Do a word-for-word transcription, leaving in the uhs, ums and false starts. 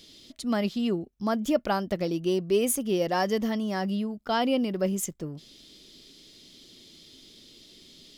ಪಚ್‌ಮರ್ಹಿಯು ಮಧ್ಯ ಪ್ರಾಂತಗಳಿಗೆ ಬೇಸಿಗೆಯ ರಾಜಧಾನಿಯಾಗಿಯೂ ಕಾರ್ಯನಿರ್ವಹಿಸಿತು.